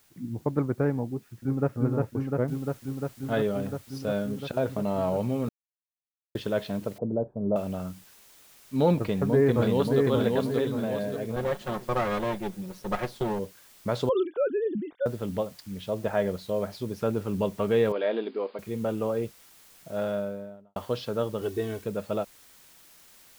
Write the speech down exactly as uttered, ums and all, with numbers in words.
المفضل بتاعي موجود في الفيلم ده في الفيلم ده في الفيلم ده في الفيلم ده في الفيلم ده في الفيلم ده ايوه ايوه، بس مش عارف انا عموما مش الاكشن. انت بتحب الاكشن؟ لا انا ممكن بتحب ايه ممكن من طيب؟ وسط ايه كل طيب؟ كام فيلم اجنبي اكشن اتفرج عليه يعجبني، بس بحسه بحسه برضه بيستهدف البل... مش قصدي حاجه، بس هو بحسه بيستهدف البلطجيه والعيال اللي بيبقوا فاكرين بقى اللي هو ايه، آه، انا اخش ادغدغ الدنيا وكده، فلا